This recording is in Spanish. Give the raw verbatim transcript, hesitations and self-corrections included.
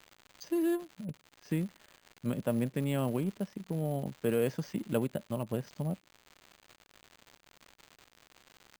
Sí, sí, sí. Me- también tenía agüita así como, pero eso sí, la agüita no la puedes tomar.